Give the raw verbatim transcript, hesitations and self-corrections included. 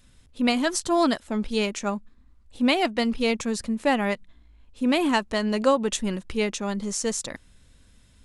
He may have stolen it from Pietro. He may have been Pietro's confederate. He may have been the go-between of Pietro and his sister.